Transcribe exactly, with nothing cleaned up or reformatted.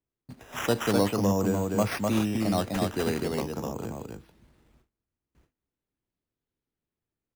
Such a locomotive must be an articulated locomotive.